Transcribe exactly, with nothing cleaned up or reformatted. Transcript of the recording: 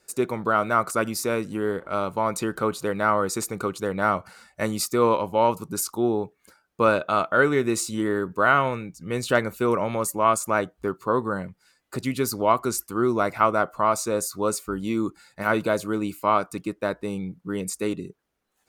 stick on Brown now? Because like you said, you're a volunteer coach there now or assistant coach there now, and you still evolved with the school. But uh, earlier this year, Brown men's track and field almost lost like their program. Could you just walk us through like how that process was for you and how you guys really fought to get that thing reinstated?